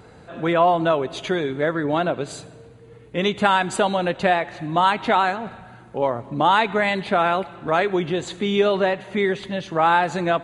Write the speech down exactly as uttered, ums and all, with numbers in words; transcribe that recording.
We all know it's true, every one of us. Anytime someone attacks my child or my grandchild, right, we just feel that fierceness rising up